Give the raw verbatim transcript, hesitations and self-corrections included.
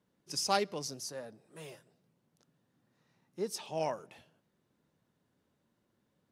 disciples and said, man, it's hard